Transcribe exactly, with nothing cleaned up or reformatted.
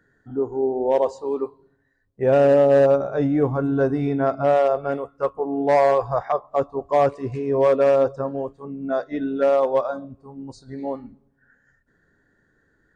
عبده ورسوله يا أيها الذين آمنوا اتقوا الله حق تقاته ولا تموتن إلا وأنتم مسلمون